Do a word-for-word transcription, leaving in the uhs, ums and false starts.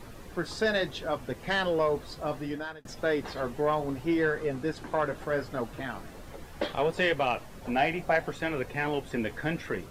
percentage of the cantaloupes of the United States are grown here in this part of Fresno County? I would say about ninety-five percent of the cantaloupes in the country